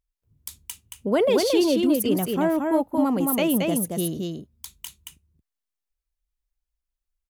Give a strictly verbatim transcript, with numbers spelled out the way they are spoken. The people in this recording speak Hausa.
Wannan shi ne dutse na farko kuma mai tsayin gaske.